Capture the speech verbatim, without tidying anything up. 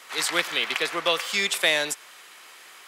is with me because we're both huge fans.